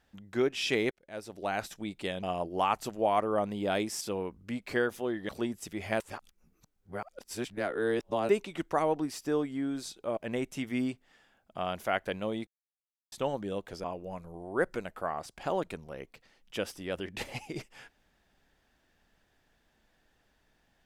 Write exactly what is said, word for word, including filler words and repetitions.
good shape as of last weekend. Uh, lots of water on the ice, so be careful. Your cleats, if you had well, I think you could probably still use uh, an A T V. Uh, in fact, I know you can snowmobile because I saw one ripping across Pelican Lake just the other day.